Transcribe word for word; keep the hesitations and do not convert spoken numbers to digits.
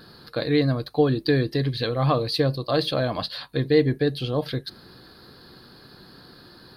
ka erinevaid kooli, töö, tervise või rahaga seotud asju ajamas või beebipettuse ohvriks